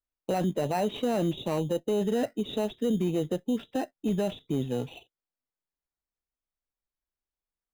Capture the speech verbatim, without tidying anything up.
Planta baixa amb sòl de pedra i sostre amb bigues de fusta i dos pisos.